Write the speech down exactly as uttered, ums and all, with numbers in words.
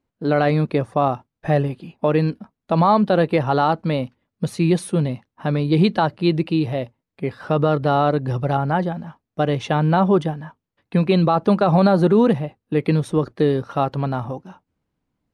لڑائیوں کی افواہ پھیلے گی۔ اور ان تمام طرح کے حالات میں مسیح یسوع نے ہمیں یہی تاکید کی ہے کہ خبردار، گھبرا نہ جانا، پریشان نہ ہو جانا، کیونکہ ان باتوں کا ہونا ضرور ہے لیکن اس وقت خاتمہ نہ ہوگا۔